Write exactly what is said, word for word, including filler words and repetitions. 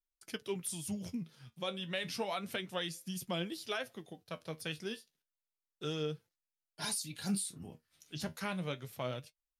kippt, um zu suchen, wann die Main Show anfängt, weil ich es diesmal nicht live geguckt habe, tatsächlich. Äh, Was? Wie kannst du nur? Ich habe Karneval gefeiert.